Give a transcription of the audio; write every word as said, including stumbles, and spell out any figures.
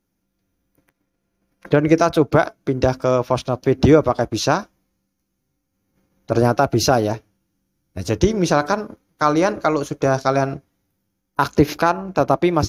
Dan kita coba pindah ke voice note video, apakah bisa? Ternyata bisa ya. Nah, jadi misalkan kalian kalau sudah kalian aktifkan tetapi masih